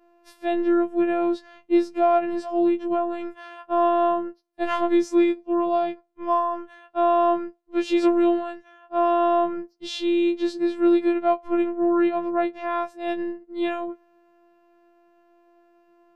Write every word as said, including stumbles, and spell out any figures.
Defender of widows, is God in his holy dwelling. Um, and obviously, Lorelai, mom, um, but she's a real one. Um, she just is really good about putting Rory on the right path, and, you know,